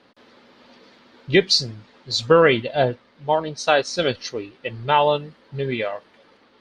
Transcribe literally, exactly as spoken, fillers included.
Gibson is buried at Morningside Cemetery in Malone, New York.